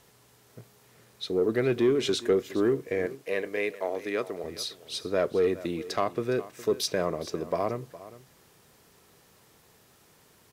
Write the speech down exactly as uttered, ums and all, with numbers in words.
So what we're going to do is just go through and animate all the other ones. So that way the top of it flips down onto the bottom.